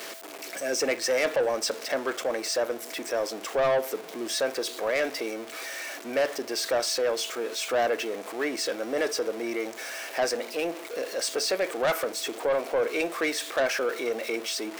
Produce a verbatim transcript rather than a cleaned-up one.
As an example, on September twenty-seventh, two thousand twelve, the Lucentis brand team met to discuss sales strategy in Greece, and the minutes of the meeting has an inc a specific reference to quote-unquote increased pressure in H C